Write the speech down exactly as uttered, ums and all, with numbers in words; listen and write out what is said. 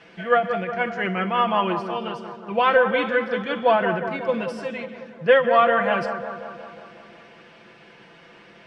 We grew up in the country, and my mom always told us, the water we drink, the good water. The people in the city, their water has